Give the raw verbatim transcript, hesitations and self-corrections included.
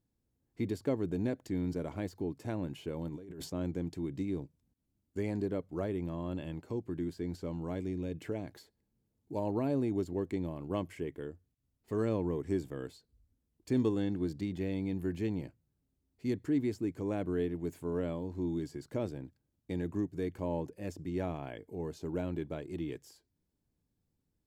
He discovered the Neptunes at a high school talent show and later signed them to a deal. They ended up writing on and co-producing some Riley-led tracks. While Riley was working on Rump Shaker, Pharrell wrote his verse. Timbaland was DJing in Virginia. He had previously collaborated with Pharrell, who is his cousin, in a group they called S B I, or Surrounded by Idiots.